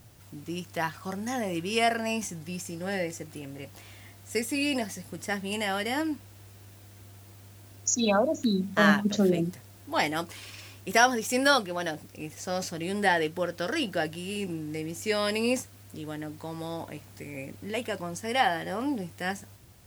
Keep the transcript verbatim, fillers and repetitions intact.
de esta jornada de viernes diecinueve de septiembre. Ceci, ¿nos escuchás bien ahora? Sí, ahora sí. Ah, perfecto. Bien. Bueno, estábamos diciendo que, bueno, sos oriunda de Puerto Rico, aquí de Misiones, y bueno, como este, laica consagrada, ¿no? Estás